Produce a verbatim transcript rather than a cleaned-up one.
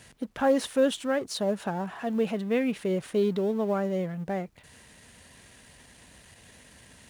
It pays first rate so far, and we had very fair feed all the way there and back.